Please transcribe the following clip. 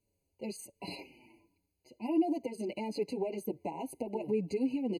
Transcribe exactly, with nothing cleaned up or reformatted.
there's, I don't know that there's an answer to what is the best, but what we do here in the